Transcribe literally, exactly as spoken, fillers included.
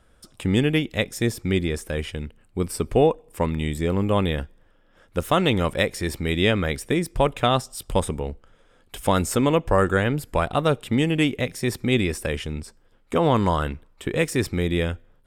community access media station with support from New Zealand On Air. The funding of Access Media makes these podcasts possible. To find similar programs by other community access media stations, go online to access media